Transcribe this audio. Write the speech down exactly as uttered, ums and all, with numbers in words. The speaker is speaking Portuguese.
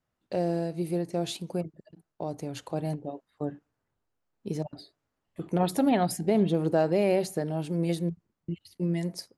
a viver até aos cinquenta ou até aos quarenta ou o que for. Exato. Porque nós também não sabemos, a verdade é esta, nós mesmo neste momento